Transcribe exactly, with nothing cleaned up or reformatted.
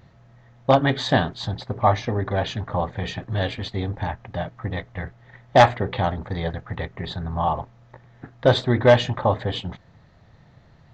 Well, that makes sense, since the partial regression coefficient measures the impact of that predictor after accounting for the other predictors in the model. Thus, the regression coefficient